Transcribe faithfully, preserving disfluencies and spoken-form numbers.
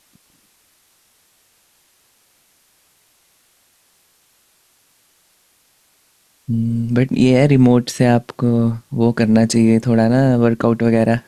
But ये है remote से आपको वो करना चाहिए थोड़ा ना वर्कआउट वगैरह।